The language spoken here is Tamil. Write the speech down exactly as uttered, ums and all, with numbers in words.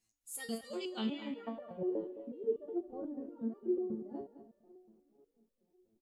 சக தோழி கல்யாணம்